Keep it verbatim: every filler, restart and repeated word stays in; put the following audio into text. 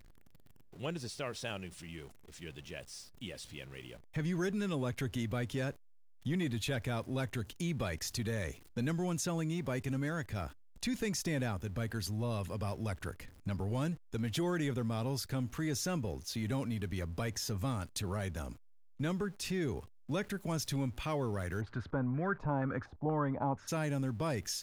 When does it start sounding for you if you're the Jets? E S P N Radio. Have you ridden an electric e-bike yet? You need to check out Lectric E-Bikes today, the number one selling e-bike in America. Two things stand out that bikers love about Lectric. Number one, the majority of their models come pre-assembled, so you don't need to be a bike savant to ride them. Number two, Lectric wants to empower riders to spend more time exploring outside on their bikes.